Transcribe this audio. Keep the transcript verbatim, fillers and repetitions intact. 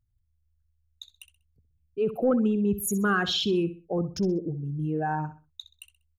Èkó ni mi ti máa ṣe ọdún òmìnira.